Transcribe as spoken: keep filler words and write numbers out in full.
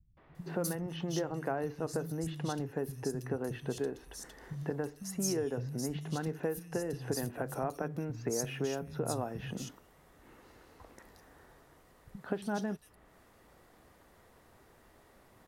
für Menschen, deren Geist auf das Nicht-Manifeste gerichtet ist. Denn das Ziel, das Nicht-Manifeste, ist für den Verkörperten sehr schwer zu erreichen. Krishna hat